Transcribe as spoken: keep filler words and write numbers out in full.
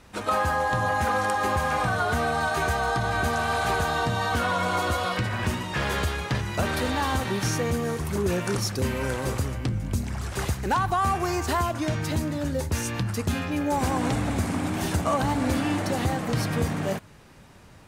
Every storm, and I've always had your tender lips to keep me warm. Oh, I need to have the strength that